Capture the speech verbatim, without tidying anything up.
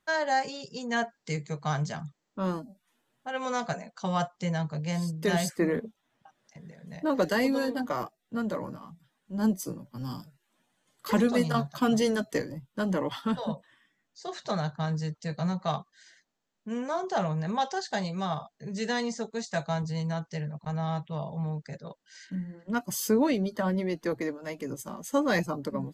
らいいなっていう曲あんじゃん。うん。あれもなんかね、変わってなんか知ってる知現代風にってる。なってんだよね。なんかだいぶ、なん子供、か、なんだろうな。なんつうのかな。ソフ軽めトになった感な感じになったよね。なんだろう。そう、ソフトな感じっていうかなんか、なんだろうね。まあ確かにまあ時代に即した感じになってるのかなとは思うけど。うん、なんかすごい見たアニメってわけでもないけどさ、サザエさんとかも